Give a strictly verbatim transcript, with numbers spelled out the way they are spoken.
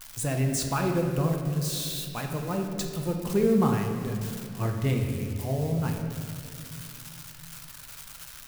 that in spite of darkness, by the light of a clear mind, our day all night